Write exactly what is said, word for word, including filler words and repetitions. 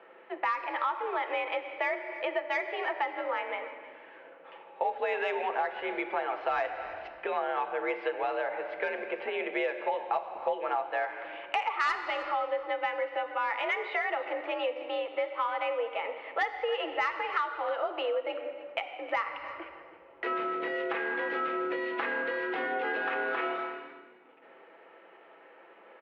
Back, and Austin Littman is third is a third-team offensive lineman. Hopefully they won't actually be playing outside. Going off the recent weather, it's going to be, continue to be a cold, up, cold one out there. It has been cold this November so far, and I'm sure it'll continue to be this holiday weekend. Let's see exactly how cold it will be with ex Zach.